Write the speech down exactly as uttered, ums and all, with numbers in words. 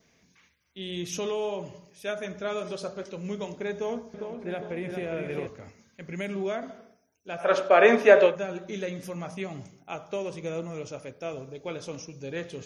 y solo se ha centrado en dos aspectos muy concretos de la experiencia de Lorca. En primer lugar, la transparencia total y la información a todos y cada uno de los afectados de cuáles son sus derechos